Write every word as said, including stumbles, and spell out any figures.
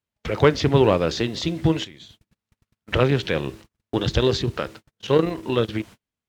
Freqüència modulada, cent cinc punt sis. Ràdio Estel, una estel a la ciutat. Són les vint.